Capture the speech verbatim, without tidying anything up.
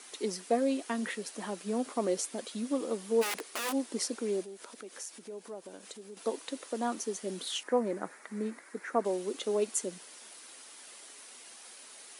is very anxious to have your promise that you will avoid all disagreeable topics with your brother till the doctor pronounces him strong enough to meet the trouble which awaits him.